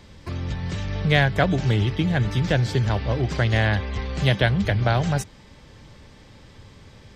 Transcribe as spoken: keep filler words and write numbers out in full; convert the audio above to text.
Nga cáo buộc Mỹ tiến hành chiến tranh sinh học ở Ukraine. Nhà Trắng cảnh báo Moscow